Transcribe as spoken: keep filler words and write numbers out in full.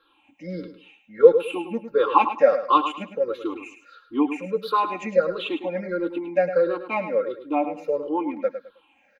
Değil, yoksulluk ve hatta açlık konuşuyoruz. Yoksulluk sadece yanlış ekonomi yönetiminden kaynaklanmıyor iktidarın son on yılda.